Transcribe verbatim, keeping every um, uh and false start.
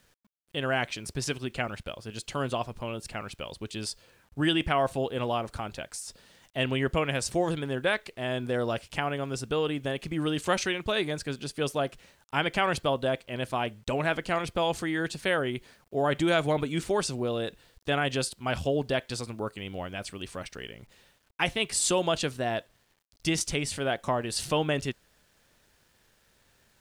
interaction, specifically counterspells. It just turns off opponents' counterspells, which is really powerful in a lot of contexts. And when your opponent has four of them in their deck and they're like counting on this ability, then it can be really frustrating to play against because it just feels like I'm a counterspell deck, and if I don't have a counterspell for your Teferi, or I do have one but you force of will it, then I just my whole deck just doesn't work anymore, and that's really frustrating. I think so much of that distaste for that card is fomented.